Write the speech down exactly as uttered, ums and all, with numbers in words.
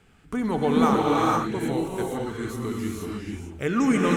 primo collante molto forte è proprio Cristo Gesù, e lui non